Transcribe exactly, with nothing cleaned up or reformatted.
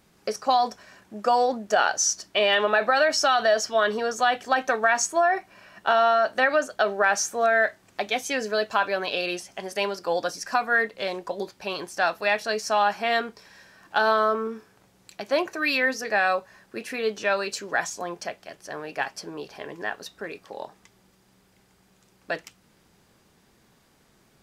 It's called Gold Dust. And when my brother saw this one, he was like, like the wrestler. Uh, there was a wrestler, I guess he was really popular in the eighties, and his name was Gold Dust. He's covered in gold paint and stuff. We actually saw him, um, I think three years ago. We treated Joey to wrestling tickets, and we got to meet him, and that was pretty cool. But